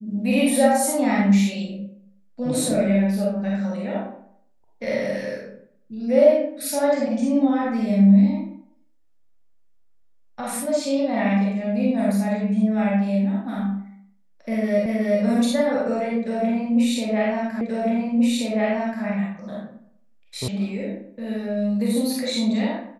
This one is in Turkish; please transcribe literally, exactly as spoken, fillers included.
biri düzeltsin yani bu şeyi. Hı Bunu hı. söylemek zorunda kalıyor. Ee, ve bu sadece bir din var diye mi? Aslında şeyi merak ediyorum. Bilmiyorum sadece bir din var diye mi ama e, önceden öğret, öğrenilmiş şeylerden öğrenilmiş şeylerden kaynaklı şey diyor. Ee, gözüm sıkışınca